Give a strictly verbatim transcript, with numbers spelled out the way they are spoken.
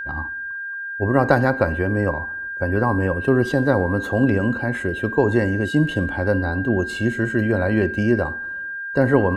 啊。我不知道大家感觉没有，感觉到没有，就是现在我们从零开始去构建一个新品牌的难度其实是越来越低的，但是我们